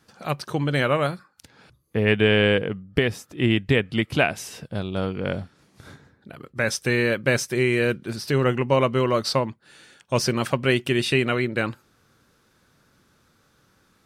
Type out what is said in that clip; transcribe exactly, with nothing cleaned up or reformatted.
att kombinera det? Är det bäst i deadly class eller? Nej, bäst i bäst i stora globala bolag som har sina fabriker i Kina och Indien.